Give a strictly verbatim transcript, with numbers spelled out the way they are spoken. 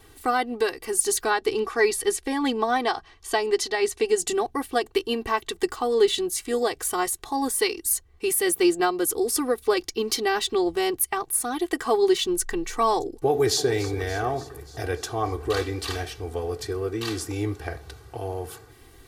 Frydenberg has described the increase as fairly minor, saying that today's figures do not reflect the impact of the coalition's fuel excise policies. He says these numbers also reflect international events outside of the coalition's control. What we're seeing now, at a time of great international volatility, is the impact of